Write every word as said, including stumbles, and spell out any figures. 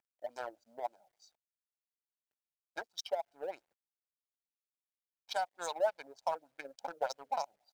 and there was none else. This is chapter eight. Chapter eleven, his heart has been turned to other gods.